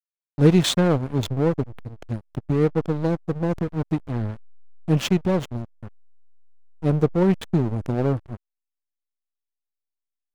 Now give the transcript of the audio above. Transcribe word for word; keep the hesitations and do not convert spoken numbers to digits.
Lady Sarah is more than content to be able to love the mother of the heir, and she does love her, and the boy too with all her heart.